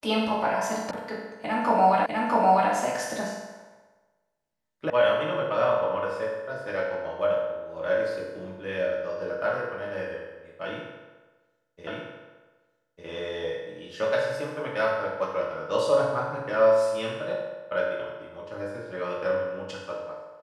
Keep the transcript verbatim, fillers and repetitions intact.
tiempo para hacer, porque eran como horas, eran como horas extras. Bueno, a mí no me pagaban como horas extras, era como, bueno, tu horario se cumple a las dos de la tarde, ponele de mi país, eh, eh, y yo casi siempre me quedaba hasta las cuatro de la tarde. Dos horas más me quedaba siempre prácticamente, y muchas veces he llegado a quedarme muchas horas más.